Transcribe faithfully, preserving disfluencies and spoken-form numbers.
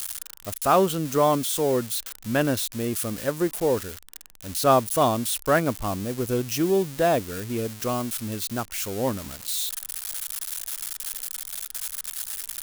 A thousand drawn swords menaced me from every quarter, and Sabthon sprang upon me with a jeweled dagger he had drawn from his nuptial ornaments.